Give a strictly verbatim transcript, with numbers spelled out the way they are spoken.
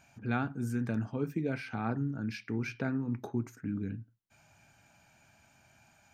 sind dann häufiger Schaden an Stoßstangen und Kotflügeln.